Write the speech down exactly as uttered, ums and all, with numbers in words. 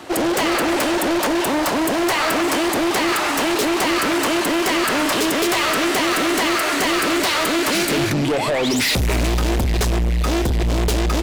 Harlem Shake.